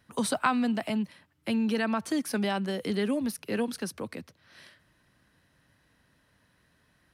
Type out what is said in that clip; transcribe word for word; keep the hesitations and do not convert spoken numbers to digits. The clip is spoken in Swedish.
Och så använda en, en grammatik som vi hade i det romiska, romska språket.